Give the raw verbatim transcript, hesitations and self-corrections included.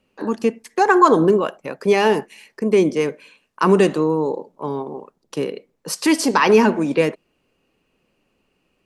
뭐 이렇게 특별한 건 없는 것 같아요. 그냥 근데 이제 아무래도 어 이렇게 스트레치 많이 하고 이래야